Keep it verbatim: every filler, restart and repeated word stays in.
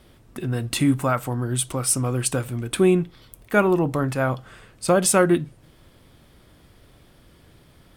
and then two platformers plus some other stuff in between. Got a little burnt out, so I decided